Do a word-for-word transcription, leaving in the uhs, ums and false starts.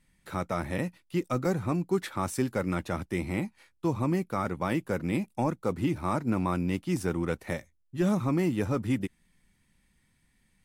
खाता है कि अगर हम कुछ हासिल करना चाहते हैं तो हमें कार्रवाई करने और कभी हार न मानने की जरूरत है। यह हमें यह भी